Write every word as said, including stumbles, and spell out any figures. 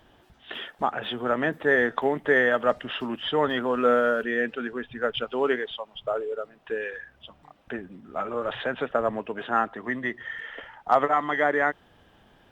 Ma sicuramente Conte avrà più soluzioni col rientro di questi calciatori che sono stati veramente, insomma, la loro assenza è stata molto pesante, quindi avrà magari anche